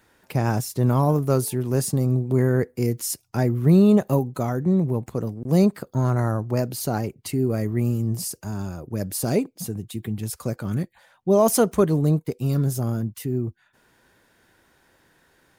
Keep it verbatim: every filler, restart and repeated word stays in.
cast, and all of those who are listening, where it's Irene O'Garden. We'll put a link on our website to Irene's uh, website so that you can just click on it. We'll also put a link to Amazon to